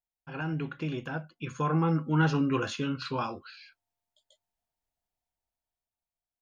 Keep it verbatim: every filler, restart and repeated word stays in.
De gran ductilitat i formen unes ondulacions suaus.